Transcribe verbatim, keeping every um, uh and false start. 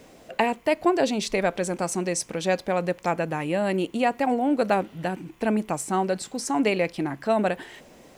Até quando a gente teve a apresentação desse projeto pela deputada Daiane e até ao longo da, da tramitação, da discussão dele aqui na Câmara,